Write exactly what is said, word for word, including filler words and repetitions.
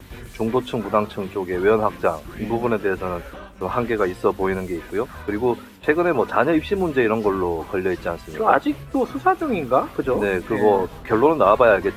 중도층, 무당층 쪽의 외연 확장 이 부분에 대해서는 좀 한계가 있어 보이는 게 있고요. 그리고 최근에 뭐 자녀 입시 문제 이런 걸로 걸려 있지 않습니까? 아직도 수사 중인가? 그죠? 네, 그거 네. 결론은 나와봐야 알겠지만